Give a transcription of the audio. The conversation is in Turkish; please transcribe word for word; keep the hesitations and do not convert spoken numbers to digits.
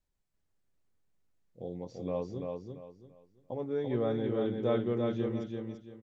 olması lazım. Ama dediğim gibi hani böyle bir daha görmeyeceğimiz